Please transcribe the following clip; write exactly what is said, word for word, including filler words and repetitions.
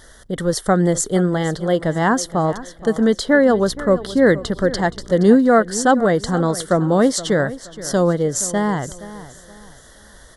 It was from this inland lake of asphalt that the material was procured to protect the New York subway tunnels from moisture, so it is said.